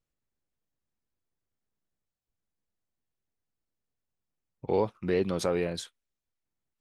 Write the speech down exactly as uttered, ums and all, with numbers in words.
Oh, ve, no sabía eso.